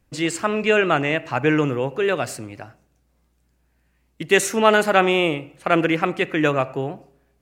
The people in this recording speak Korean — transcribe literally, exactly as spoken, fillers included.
지 삼 개월 만에 바벨론으로 끌려갔습니다. 이때 수많은 사람이 사람들이 함께 끌려갔고